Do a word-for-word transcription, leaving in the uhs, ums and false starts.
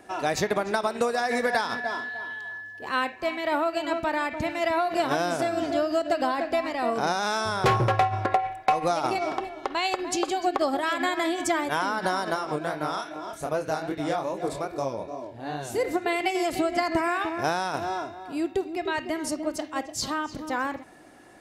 Cassette बनना बंद हो जाएगी बेटा। आटे में रहोगे ना पराठे में रहोगे, हमसे उलझोगे तो घाटे में रहोगे। लेकिन मैं इन चीजों को दोहराना नहीं चाहती। ना ना ना मुन्ना ना, समझदार बिटिया हो, कुछ मत कहो। सिर्फ मैंने ये सोचा था यूट्यूब के माध्यम से कुछ अच्छा प्रचार